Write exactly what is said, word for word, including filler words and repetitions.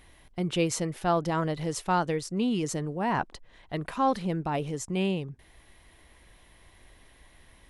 And Jason fell down at his father's knees and wept, and called him by his name.